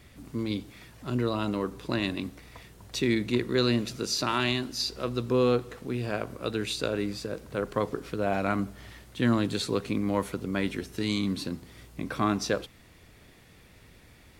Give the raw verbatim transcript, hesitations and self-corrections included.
Me underline the word planning. To get really into the science of the book, we have other studies that, that are appropriate for that. I'm generally just looking more for the major themes and, and concepts.